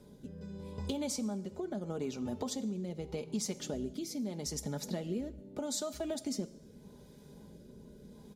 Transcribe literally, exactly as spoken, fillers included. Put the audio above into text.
Είναι σημαντικό να γνωρίζουμε πώς ερμηνεύεται η σεξουαλική συνένεση στην Αυστραλία προς όφελος της